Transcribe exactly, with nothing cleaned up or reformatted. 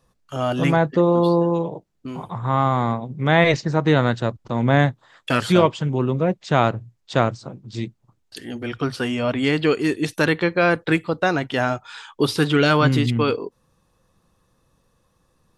हाँ, तो मैं लिंक्डइन तो सबसे। हम्म। हाँ, मैं इसके साथ ही जाना चाहता हूँ। मैं चार सी साल ऑप्शन बोलूंगा, चार। चार साल जी। ये बिल्कुल सही है। और ये जो इ- इस तरीके का ट्रिक होता है ना कि हाँ, उससे जुड़ा हुआ हम्म चीज को हम्म